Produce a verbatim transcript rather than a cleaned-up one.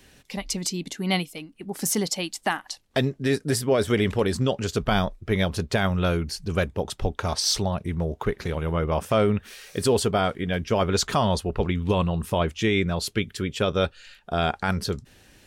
connectivity between anything, it will facilitate that. And this, this is why it's really important. It's not just about being able to download the Redbox podcast slightly more quickly on your mobile phone. It's also about, you know, driverless cars will probably run on five G and they'll speak to each other uh, and to